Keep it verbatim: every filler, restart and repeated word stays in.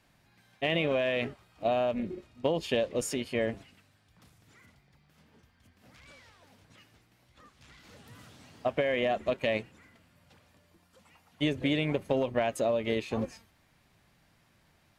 Anyway, um, bullshit. Let's see here. Up air, yep, yeah, okay. He is beating the full of rats allegations.